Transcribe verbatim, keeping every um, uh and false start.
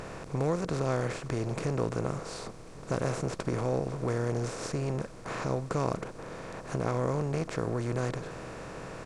the more the desire should be enkindled in us, that essence to be whole, wherein is seen how God and our own nature were united.